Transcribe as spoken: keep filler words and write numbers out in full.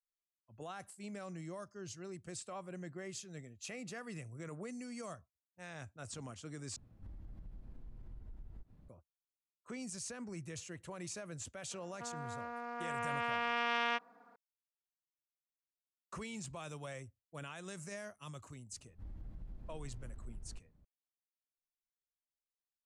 A black female New Yorker is really pissed off at immigration. They're going to change everything. We're going to win New York. Eh, not so much. Look at this. Queens Assembly District twenty-seven special election result. Yeah, the Democrat. Queens, by the way, when I live there, I'm a Queens kid. Always been a Queens kid.